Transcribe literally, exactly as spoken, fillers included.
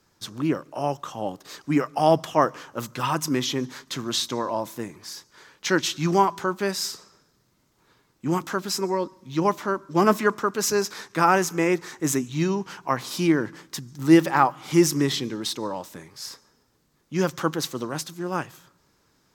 We are all called. We are all part of God's mission to restore all things. Church, you want purpose? You want purpose in the world? Your pur- one of your purposes God has made is that you are here to live out his mission to restore all things. You have purpose for the rest of your life.